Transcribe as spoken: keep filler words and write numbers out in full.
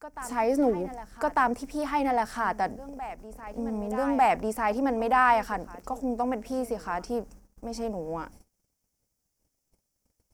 ก็ตามไซส์หนูก็ตามที่พี่ให้นั่นแหละค่ะแต่เรื่องแบบดีไซน์ที่มันไม่ได้เรื่องแบบดีไซน์ที่มันไม่ได้อะค่ะก็คงต้องเป็นพี่สิคะที่ไม่ใช่หนูอะ